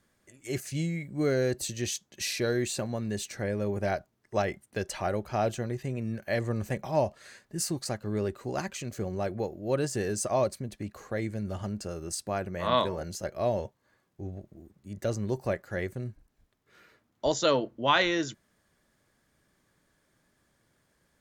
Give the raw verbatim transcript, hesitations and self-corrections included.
if you were to just show someone this trailer without like the title cards or anything, and everyone will think, oh, this looks like a really cool action film. Like, what what is it? It's, oh, it's meant to be Kraven the Hunter, the Spider-Man oh. villain. It's like, oh, well, he doesn't look like Kraven. Also, why is